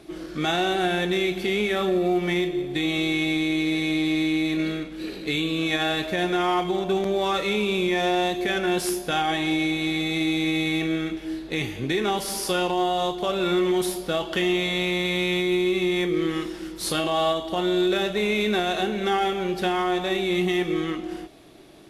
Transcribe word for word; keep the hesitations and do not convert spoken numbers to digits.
مالك يوم الدين إياك نعبد وإياك نستعين اهدنا الصراط المستقيم صراط الذين أنعمت عليهم